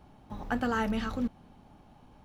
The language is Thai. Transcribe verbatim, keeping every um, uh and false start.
อ๋ออันตรายไหมคะคุณ